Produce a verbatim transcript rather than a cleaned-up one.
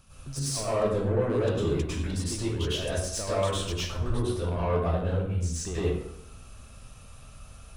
These are the more readily to be distinguished as stars which compose them are by no means big.